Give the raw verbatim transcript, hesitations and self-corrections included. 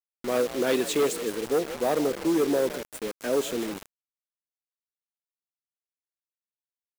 Maar mij het eerst is er wel warme koeiermotor voor Elsen.